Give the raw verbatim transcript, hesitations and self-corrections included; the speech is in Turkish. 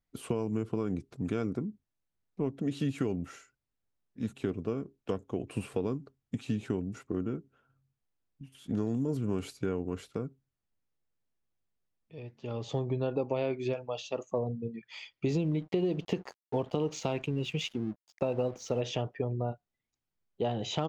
Su almaya falan gittim. Geldim. Baktım iki iki olmuş. İlk yarıda dakika otuz falan iki iki olmuş böyle. İnanılmaz bir maçtı ya o maçta. Evet ya, son günlerde baya güzel maçlar falan dönüyor. Bizim ligde de bir tık ortalık sakinleşmiş gibi. Hatta Galatasaray şampiyonla yani